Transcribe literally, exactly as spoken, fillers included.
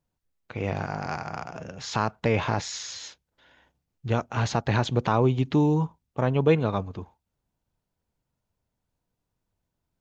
Kayak sate khas Ja- ah, sate khas Betawi gitu. Pernah nyobain nggak kamu tuh?